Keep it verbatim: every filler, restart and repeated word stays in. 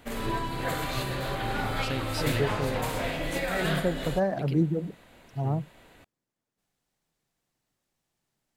सही सही है। देखो इनफैक्ट पता है अभी लेकिन जब, हाँ